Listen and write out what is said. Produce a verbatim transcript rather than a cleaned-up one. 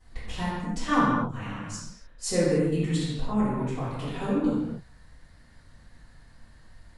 "Can you tell?" I asked, so that the interested party will try to get hold of it.